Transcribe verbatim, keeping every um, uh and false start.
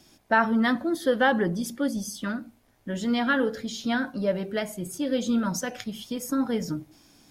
Par une inconcevable disposition, le général autrichien y avait placé six régiments sacrifiés sans raison.